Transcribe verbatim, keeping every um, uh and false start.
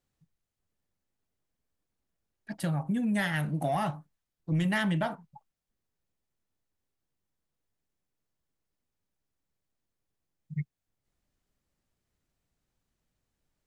Các trường học như nhà cũng có à? Ở miền Nam miền Bắc?